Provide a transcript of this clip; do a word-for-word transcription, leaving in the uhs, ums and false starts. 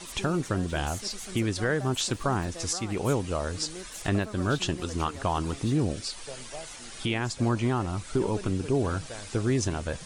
turned from the baths, he was very much surprised to see the oil jars, and that the merchant was not gone with the mules. He asked Morgiana, who opened the door, the reason of it.